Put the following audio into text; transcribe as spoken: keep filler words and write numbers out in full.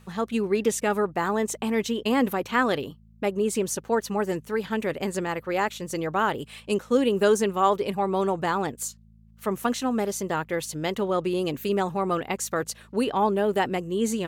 will help you rediscover balance, energy, and vitality. Magnesium supports more than three hundred enzymatic reactions in your body, including those involved in hormonal balance. From functional medicine doctors to mental well-being and female hormone experts, we all know that magnesium